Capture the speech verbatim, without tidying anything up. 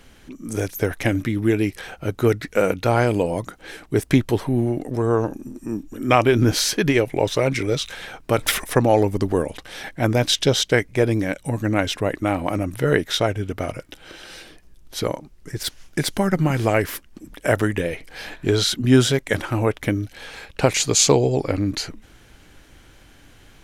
that there can be really a good uh, dialogue with people who were not in the city of Los Angeles, but f- from all over the world. And that's just uh, getting uh, organized right now, and I'm very excited about it. So it's it's part of my life every day, is music and how it can touch the soul and